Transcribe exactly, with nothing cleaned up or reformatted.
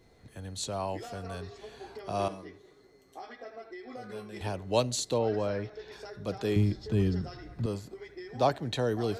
and himself, and then um, and then they had one stowaway, but they the the documentary really